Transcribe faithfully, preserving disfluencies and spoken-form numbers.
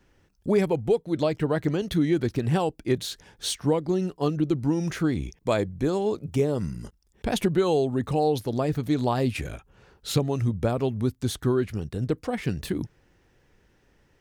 We have a book we'd like to recommend to you that can help. It's Struggling Under the Broom Tree by Bill Gem. Pastor Bill recalls the life of Elijah, someone who battled with discouragement and depression too.